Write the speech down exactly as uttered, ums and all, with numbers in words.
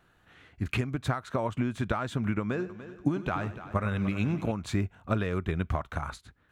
Et kæmpe tak skal også lyde til dig, som lytter med. Uden dig var der nemlig ingen grund til at lave denne podcast.